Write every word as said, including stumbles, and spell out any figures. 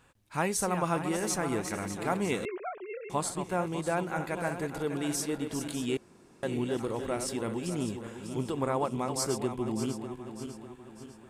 Hai, salam bahagia, saya Karami Kamil. Hospital Medan Angkatan Tentera Malaysia di Turki dan mula beroperasi Rabu ini untuk merawat mangsa gempa bumi